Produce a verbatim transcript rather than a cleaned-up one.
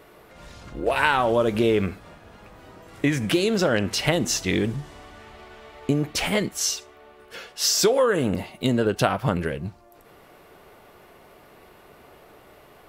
Wow, what a game. These games are intense, dude. Intense. Soaring into the top one hundred.